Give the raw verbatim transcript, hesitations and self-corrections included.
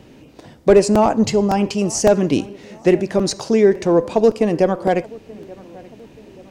But it's not until nineteen seventy that it becomes clear to Republican and Democratic